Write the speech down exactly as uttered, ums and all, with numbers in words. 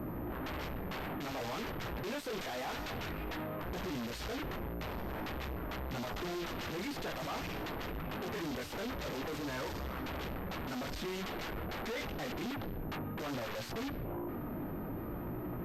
Number one, innocent kaya, open investment. Number two, register kaba, open investment, open ayo. Number three, trade I P, one investment.